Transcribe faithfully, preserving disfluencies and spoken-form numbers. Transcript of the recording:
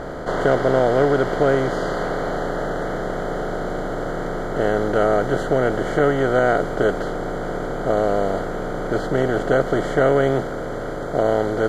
jumping all over the place. And I uh, just wanted to show you that, that uh, this meter is definitely showing um, that